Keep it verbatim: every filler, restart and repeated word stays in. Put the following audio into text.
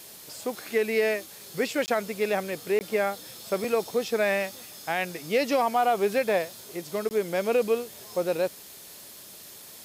सुख के लिए, विश्व शांति के लिए हमने प्रे किया, सभी लोग खुश रहें। एंड ये जो हमारा विजिट है, it's going to be memorable for the rest